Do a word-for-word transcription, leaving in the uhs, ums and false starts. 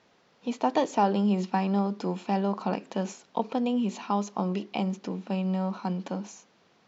he started selling his vinyl to fellow collectors opening his house on weekends to vinyl hunters